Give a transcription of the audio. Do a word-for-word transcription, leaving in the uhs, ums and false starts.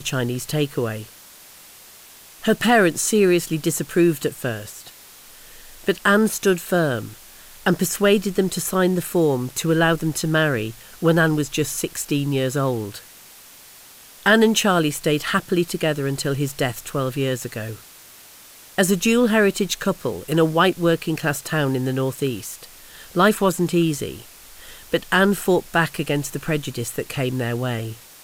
Chinese takeaway. Her parents seriously disapproved at first, but Anne stood firm and persuaded them to sign the form to allow them to marry when Anne was just sixteen years old. Anne and Charlie stayed happily together until his death twelve years ago. As a dual heritage couple in a white working class town in the northeast, life wasn't easy, but Anne fought back against the prejudice that came their way.